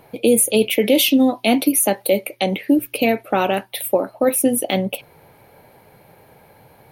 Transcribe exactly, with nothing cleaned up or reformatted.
It is a traditional antiseptic and hoof care product for horses and cats.